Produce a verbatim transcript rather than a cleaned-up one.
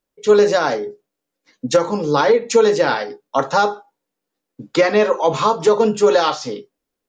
চলে যায়, যখন লাইট চলে যায়, অর্থাৎ জ্ঞানের অভাব যখন চলে আসে,